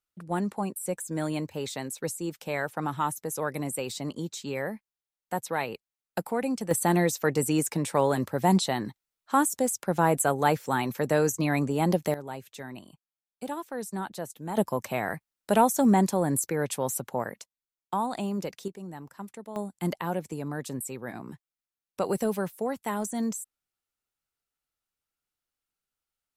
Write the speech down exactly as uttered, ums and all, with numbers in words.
one point six million patients receive care from a hospice organization each year? That's right. According to the Centers for Disease Control and Prevention, hospice provides a lifeline for those nearing the end of their life journey. It offers not just medical care, but also mental and spiritual support, all aimed at keeping them comfortable and out of the emergency room. But with over four thousand